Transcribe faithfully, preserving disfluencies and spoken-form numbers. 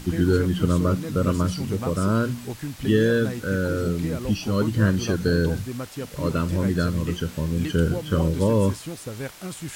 وجود میتونن وقتی دارن مشروب بخورن یه پیشنهادی که همیشه به آدم ها میدن، حالا چه خانم چه چه آقا،